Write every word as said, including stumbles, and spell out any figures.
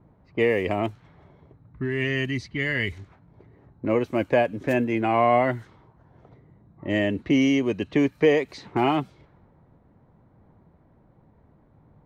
Scary, huh? Pretty scary. Notice my patent pending R and P with the toothpicks, huh?